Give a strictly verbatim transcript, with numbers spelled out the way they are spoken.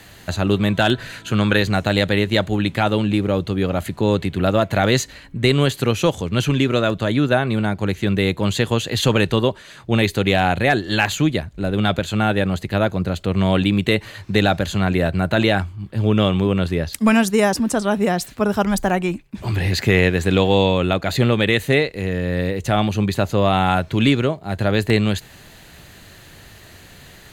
La salud mental. Su nombre es Natalia Pérez y ha publicado un libro autobiográfico titulado A través de nuestros ojos. No es un libro de autoayuda ni una colección de consejos, es sobre todo una historia real, la suya, la de una persona diagnosticada con trastorno límite de la personalidad. Natalia, uno, muy buenos días. Buenos días, muchas gracias por dejarme estar aquí. Hombre, es que desde luego la ocasión lo merece. Eh, echábamos un vistazo a tu libro, A través de nuestros